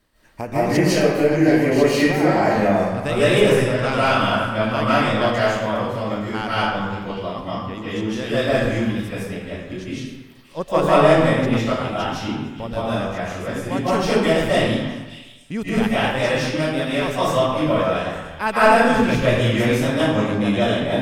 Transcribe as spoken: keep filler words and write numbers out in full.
Hát nem is csak mindenki most itt várja. De érzik a drámát, mert a másik lakásban ott vannak ők hárman, akik ott laknak, és most lehet építkeznék egy is. Ott van lenni és aki bácsi, van a lakásra veszik. Van csak egy fej. Jutkát keresik meg, miért az a ki baj lehet. Hát nem tudjuk megírni, hiszen nem vagyunk még elegen.